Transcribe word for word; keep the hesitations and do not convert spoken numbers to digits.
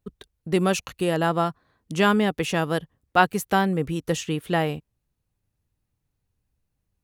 دمشق کے علاوہ جامعہ پشاور، پاکستان میں بھی تشریف لائے ۔